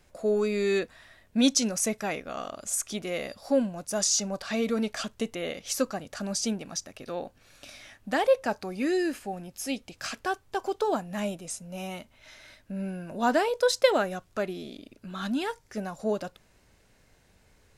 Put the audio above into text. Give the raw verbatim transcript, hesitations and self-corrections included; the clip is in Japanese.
こういう未知の世界が好きで、本も雑誌も大量に買ってて密かに楽しんでましたけど、誰かと ユーフォー について語ったことはないですね。うん、話題としてはやっぱりマニアックな方だと